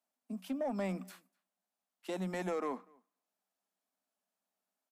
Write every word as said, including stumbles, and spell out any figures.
Em que momento que ele melhorou?